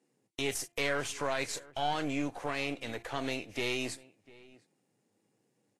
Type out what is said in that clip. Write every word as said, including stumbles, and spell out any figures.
its airstrikes on Ukraine in the coming days.